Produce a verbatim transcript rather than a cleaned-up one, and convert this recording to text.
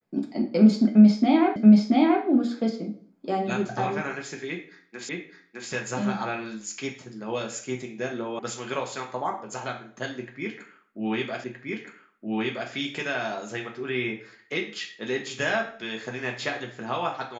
م مش مش ناعم مش ناعم ومش خشن، يعني لا انت بيبقى تعرف ال انا نفسي في ايه؟ نفسي ايه؟ نفسي اتزحلق إيه؟ على السكيت اللي هو سكيتنج ده، اللي هو بس من غير عصيان طبعا، بتزحلق من تل كبير، ويبقى في كبير، ويبقى فيه كده زي ما تقولي ايدج، الايدج ده بيخليني اتشقلب في الهواء لحد ما